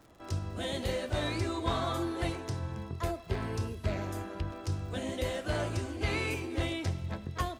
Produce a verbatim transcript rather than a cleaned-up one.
Whenever you want me, I'll be there. Whenever you need me, I'll